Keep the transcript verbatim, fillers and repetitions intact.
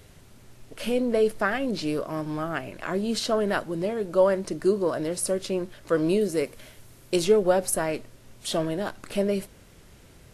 Can they find you online? Are you showing up when they're going to Google and they're searching for music? Is your website showing up? Can they